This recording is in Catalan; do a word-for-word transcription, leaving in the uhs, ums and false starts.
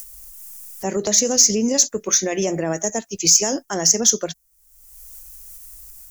La rotació dels cilindres proporcionarien gravetat artificial en la seva superfície.